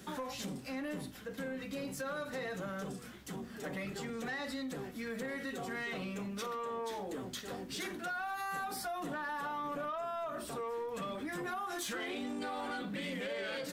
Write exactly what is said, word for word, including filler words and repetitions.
before she entered the pearly gates of heaven. Can't you imagine you heard the train blow? She blows so loud, oh, so low. You know the train gonna be here